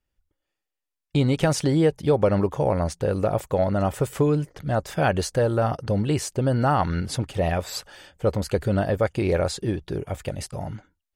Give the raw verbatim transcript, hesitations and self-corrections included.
Inne i kansliet jobbar de lokalanställda afghanerna för fullt med att färdigställa de listor med namn som krävs för att de ska kunna evakueras ut ur Afghanistan.